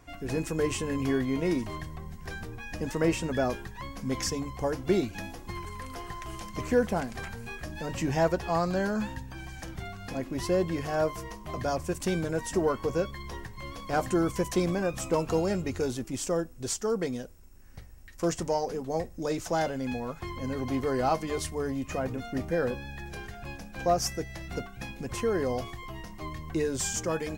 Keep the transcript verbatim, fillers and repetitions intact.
There's information in here you need. Information about mixing part B. The cure time. Once you have it on there, like we said, you have about fifteen minutes to work with it. After fifteen minutes, don't go in, because if you start disturbing it, first of all, it won't lay flat anymore, and it'll be very obvious where you tried to repair it. Plus, the, the material is starting